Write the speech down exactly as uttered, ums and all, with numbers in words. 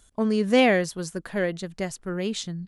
Only theirs was the courage of desperation.